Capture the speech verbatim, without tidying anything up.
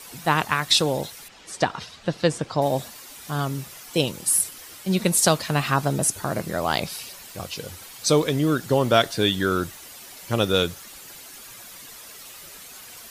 that actual stuff, the physical um, things. And you can still kind of have them as part of your life. Gotcha. So, and you were going back to your kind of the